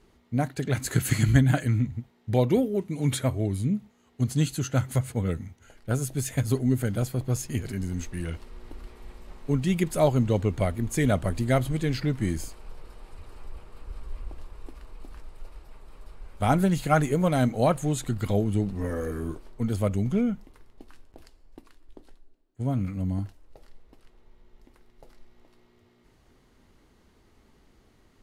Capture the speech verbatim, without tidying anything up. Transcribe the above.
nackte, glatzköpfige Männer in bordeauxroten Unterhosen uns nicht zu stark verfolgen. Das ist bisher so ungefähr das, was passiert in diesem Spiel. Und die gibt es auch im Doppelpack, im Zehnerpack. Die gab es mit den Schlüppis. Waren wir nicht gerade irgendwo an einem Ort, wo es gegrau so und es war dunkel? Wo waren wir nochmal?